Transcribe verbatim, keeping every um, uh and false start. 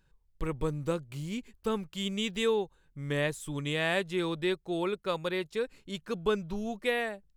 प्रबंधक गी धमकी निं देओ। में सुनेआ ऐ जे ओह्दे कोल कमरे च इक बंदूक ऐ।